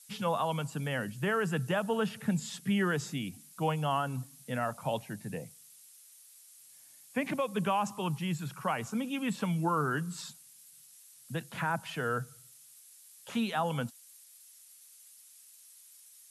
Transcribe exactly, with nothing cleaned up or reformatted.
elements of marriage. There is a devilish conspiracy going on in our culture today. Think about the gospel of Jesus Christ. Let me give you some words that capture key elements.